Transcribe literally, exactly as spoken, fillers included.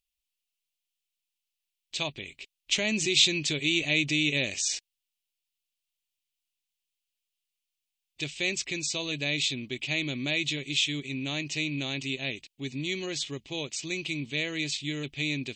Topic: Transition to E A D S. Defense consolidation became a major issue in nineteen ninety-eight, with numerous reports linking various European